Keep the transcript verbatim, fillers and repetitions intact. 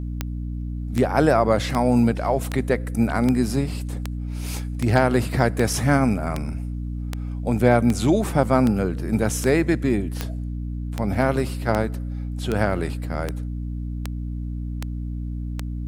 Wir alle aber schauen mit aufgedecktem Angesicht die Herrlichkeit des Herrn an und werden so verwandelt in dasselbe Bild von Herrlichkeit zu Herrlichkeit.